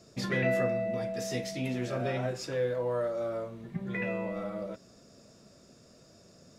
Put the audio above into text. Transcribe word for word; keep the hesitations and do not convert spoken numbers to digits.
Spinning from like the sixties or something. Yeah, I'd say, or um, you know. Uh,